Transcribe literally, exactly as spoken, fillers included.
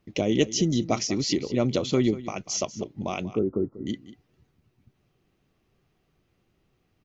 計一千二百小時錄音就需要八十六萬句句子。